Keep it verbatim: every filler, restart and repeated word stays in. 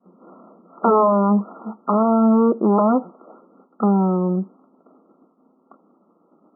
Uh, I left um,